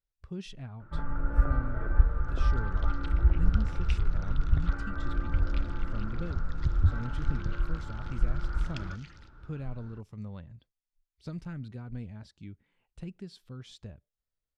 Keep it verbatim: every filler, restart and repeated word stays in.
push out from the shoreline. Then he sits down and he teaches people from the boat. So I want you to think about it. First off, he's asked Simon, put out a little from the land. Sometimes God may ask you, take this first step.